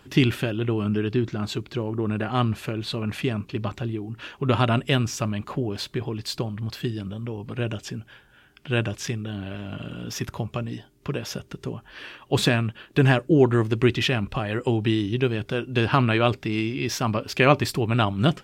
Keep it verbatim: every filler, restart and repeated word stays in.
tillfälle då under ett utlandsuppdrag då när det anfölls av en fientlig bataljon. Och då hade han ensam en K S B hållit stånd mot fienden då och räddat sin räddat sin, uh, sitt kompani på det sättet då. Och sen den här Order of the British Empire, O B E, du vet, det, det hamnar ju alltid i samband, ska ju alltid stå med namnet.